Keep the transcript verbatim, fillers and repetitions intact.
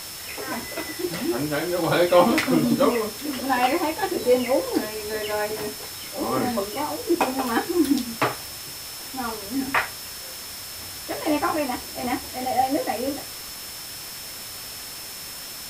Anh thấy đâu phải có đúng luôn. Này thấy có thịt tiên uống rồi rồi rồi uống mừng có uống gì không mà. Ngon vậy hả? Chấm đây nè con đây nè, đây nè, đây đây, đây nước này nước này.